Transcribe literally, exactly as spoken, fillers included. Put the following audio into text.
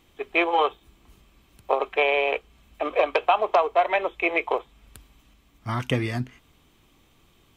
positivos porque em- empezamos a usar menos químicos. Ah, qué bien.